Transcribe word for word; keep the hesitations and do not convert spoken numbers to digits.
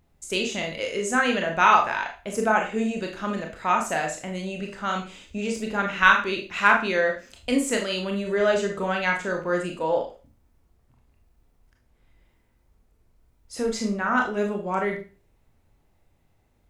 station is not even about that. It's about who you become in the process. And then you become, you just become happy, happier instantly when you realize you're going after a worthy goal. So to not live a watered